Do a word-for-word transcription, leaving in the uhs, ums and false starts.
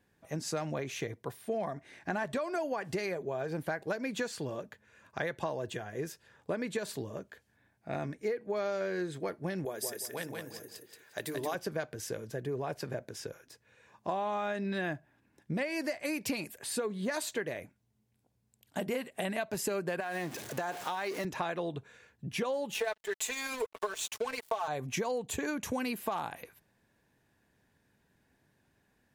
in some way, shape, or form. And I don't know what day it was. In fact, let me just look. I apologize. Let me just look. Um, it was, what, when was, was it? it? When, when was, was it? it? I do I lots do... of episodes. I do lots of episodes. On May the eighteenth, so yesterday, I did an episode that I, that I entitled Joel chapter two, verse twenty-five. Joel two twenty-five.